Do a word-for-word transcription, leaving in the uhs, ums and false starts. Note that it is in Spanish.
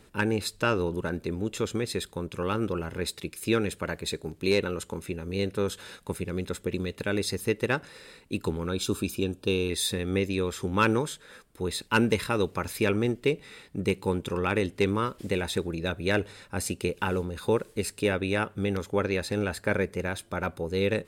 han estado durante muchos meses controlando las restricciones para que se cumplieran los confinamientos, confinamientos perimetrales, etcétera, y como no hay suficientes eh, medios humanos, pues han dejado parcialmente de controlar el tema de la seguridad vial. Así que a lo mejor es que había menos guardias en las carreteras para poder